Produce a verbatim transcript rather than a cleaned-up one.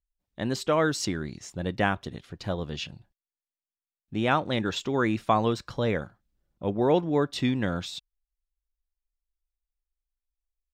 and the Starz series that adapted it for television. The Outlander story follows Claire, a World War Two nurse